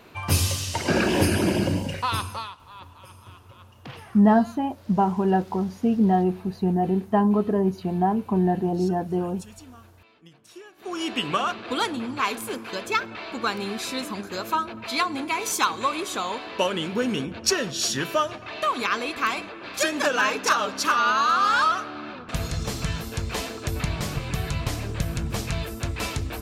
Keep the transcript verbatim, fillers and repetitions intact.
Nace bajo la consigna de fusionar el tango tradicional con la realidad de hoy.